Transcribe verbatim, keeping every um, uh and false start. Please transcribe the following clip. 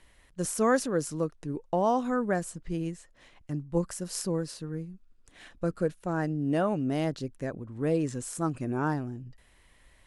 The sorceress looked through all her recipes and books of sorcery, but could find no magic that would raise a sunken island.